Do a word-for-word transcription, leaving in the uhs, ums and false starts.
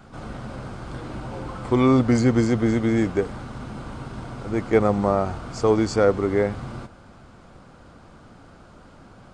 Full busy busy busy busy ಇದ್ದೆ. ಅದಕ್ಕೆ ನಮ್ಮ ಸೌದಿ ಸಾಹೇಬ್ರಿಗೆ